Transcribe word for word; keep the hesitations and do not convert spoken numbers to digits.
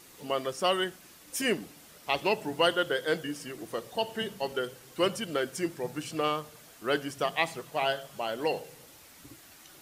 Commander Sari team has not provided the N D C with a copy of the twenty nineteen provisional register as required by law.